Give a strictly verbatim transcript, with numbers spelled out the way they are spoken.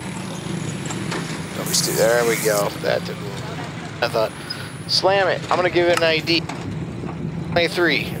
There we go. That took a little. I thought, slam it. I'm gonna give it an I D. twenty-three.